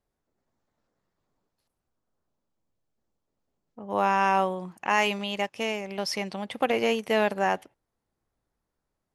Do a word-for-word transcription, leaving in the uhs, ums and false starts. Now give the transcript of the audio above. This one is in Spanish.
Wow. Ay, mira que lo siento mucho por ella y de verdad